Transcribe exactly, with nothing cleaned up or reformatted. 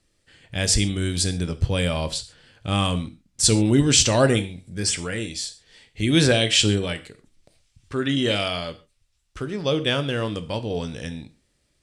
as he moves into the playoffs. Um, so when we were starting this race, he was actually like pretty uh, pretty low down there on the bubble, and, and